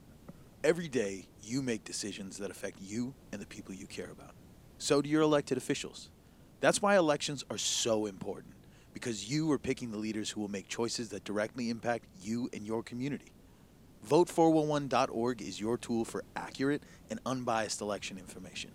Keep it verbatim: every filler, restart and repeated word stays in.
Every day, you make decisions that affect you and the people you care about. So do your elected officials. That's why elections are so important, because you are picking the leaders who will make choices that directly impact you and your community. vote four one one dot org is your tool for accurate and unbiased election information.